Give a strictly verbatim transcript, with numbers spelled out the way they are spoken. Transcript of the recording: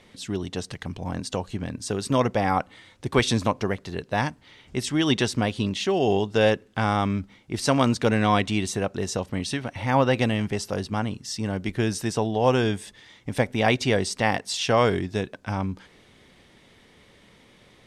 It's really just a compliance document. So it's not about, the question's not directed at that. It's really just making sure that um, if someone's got an idea to set up their self-managed super, how are they going to invest those monies? You know, because there's a lot of, in fact, the A T O stats show that um,